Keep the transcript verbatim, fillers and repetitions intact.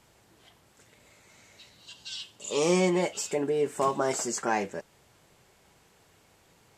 And it's going to be for my subscribers.